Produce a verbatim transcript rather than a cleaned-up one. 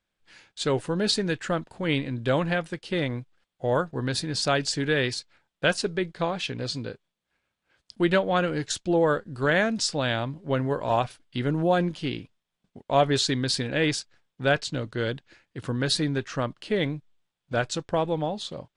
So if we're missing the trump queen and don't have the king, or we're missing a side suit ace, that's a big caution, isn't it? We don't want to explore Grand Slam when we're off even one key. We're obviously missing an ace, that's no good. If we're missing the trump king, that's a problem also.